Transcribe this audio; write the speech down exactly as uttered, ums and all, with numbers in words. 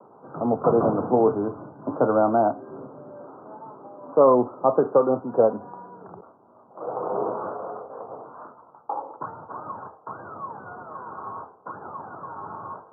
I'm going to put it in the floor here and cut around that. So I'll take start doing some cutting.